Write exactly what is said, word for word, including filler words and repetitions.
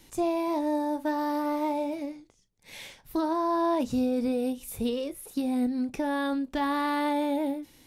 Der Wald, freue dich, Häschen kommt bald.